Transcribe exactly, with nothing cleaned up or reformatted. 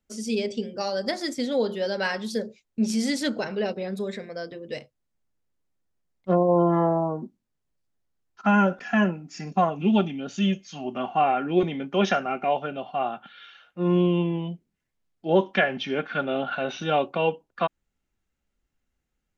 其实也挺高的。但是其实我觉得吧，就是你其实是管不了别人做什么的，对不对？嗯，他看情况，如果你们是一组的话，如果你们都想拿高分的话，嗯，我感觉可能还是要高